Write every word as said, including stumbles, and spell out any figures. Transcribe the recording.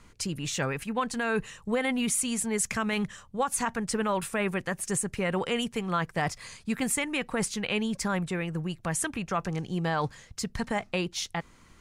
T V show. If you want to know when a new season is coming, what's happened to an old favourite that's disappeared, or anything like that, you can send me a question anytime during the week by simply dropping an email to pippa h at